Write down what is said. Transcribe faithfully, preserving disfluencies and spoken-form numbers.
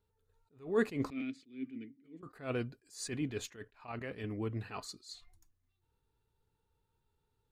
The working class lived in the overcrowded city district Haga in wooden houses.